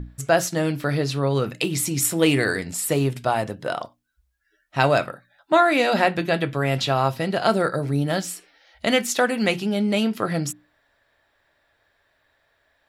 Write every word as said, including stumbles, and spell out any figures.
He's best known for his role of A C Slater in Saved by the Bell. However, Mario had begun to branch off into other arenas and had started making a name for himself.